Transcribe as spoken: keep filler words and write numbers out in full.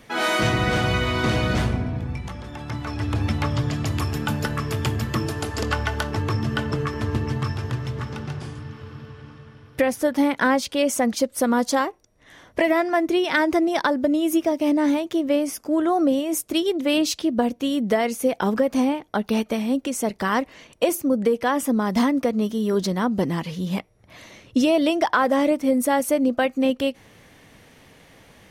प्रस्तुत हैं आज के संक्षिप्त समाचार। प्रधानमंत्री एंथनी अल्बनीजी का कहना है कि वे स्कूलों में स्त्री द्वेष की बढ़ती दर से अवगत हैं और कहते हैं कि सरकार इस मुद्दे का समाधान करने की योजना बना रही है। ये लिंग आधारित हिंसा से निपटने के